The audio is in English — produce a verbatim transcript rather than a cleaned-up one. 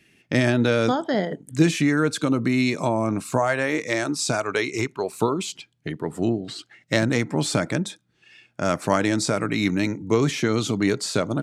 And uh, love it. This year it's going to be on Friday and Saturday, April first, April Fools, and April second, uh, Friday and Saturday evening. Both shows will be at seven